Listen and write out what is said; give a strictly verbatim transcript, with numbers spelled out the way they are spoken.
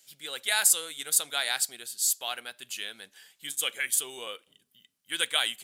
he'd be like, yeah, so, you know, some guy asked me to spot him at the gym, and he was like, hey, so, uh, you're that guy, you